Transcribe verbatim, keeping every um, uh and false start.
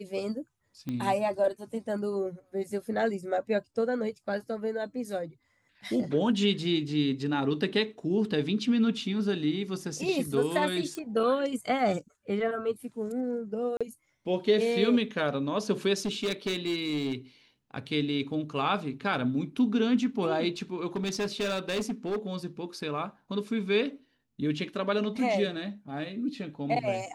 vendo. Sim. Aí agora eu tô tentando ver se eu finalizo, mas pior que toda noite quase tô vendo um episódio. O bom de, de, de, de Naruto é que é curto, é vinte minutinhos ali, você assiste Isso, você dois. assiste dois, é, eu geralmente fico um, dois. Porque é... filme, cara, nossa, eu fui assistir aquele, aquele Conclave, cara, muito grande, pô. Sim. Aí, tipo, eu comecei a assistir, era dez e pouco, onze e pouco, sei lá. Quando fui ver, e eu tinha que trabalhar no outro É, dia, né? Aí não tinha como, velho. é,